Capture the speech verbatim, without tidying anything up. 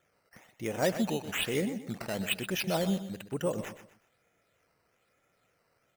Die reifen Gurken schälen, in kleine Stücke schneiden, mit Butter und